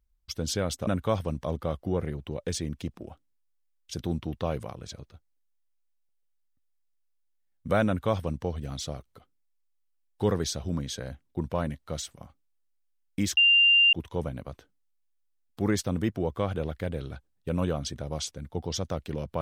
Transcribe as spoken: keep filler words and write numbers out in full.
Musten seasta hänen kahvan alkaa kuoriutua esiin kipua. Se tuntuu taivaalliselta. Väännän kahvan pohjaan saakka. Korvissa humisee, kun paine kasvaa. Iskut kovenevat. Puristan vipua kahdella kädellä ja nojaan sitä vasten koko sata kiloa